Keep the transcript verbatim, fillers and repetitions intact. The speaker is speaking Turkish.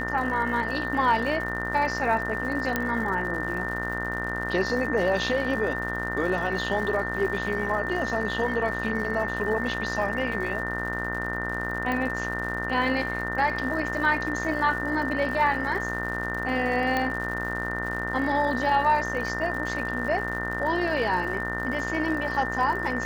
tamamen ihmali karşı taraftakinin canına mal oluyor. Kesinlikle ya, şey gibi böyle hani Son Durak diye bir film vardı ya, sanki Son Durak filminden fırlamış bir sahne gibi ya. Evet. Yani belki bu ihtimal kimsenin aklına bile gelmez. Ee, ama olacağı varsa işte bu şekilde oluyor yani. Bir de senin bir hatan, hani